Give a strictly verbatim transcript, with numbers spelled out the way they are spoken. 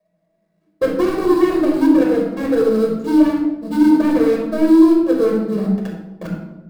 Per quanto riguarda il libro del Padre Energia, utilizzato da Penny e Londra.